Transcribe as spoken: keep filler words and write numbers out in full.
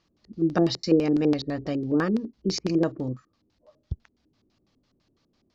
Va ser emès a Taiwan i Singapur.